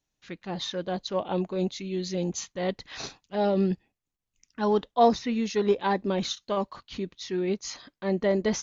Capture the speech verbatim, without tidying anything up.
Africa. So that's what I'm going to use instead. Um, I would also usually add my stock cube to it, and then this